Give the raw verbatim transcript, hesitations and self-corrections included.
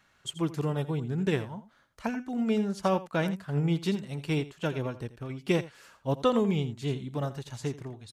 모습을 드러내고 있는데요. 탈북민 사업가인 강미진 엔케이투자개발 대표, 이게 어떤 의미인지 이분한테 자세히 들어보겠습니다.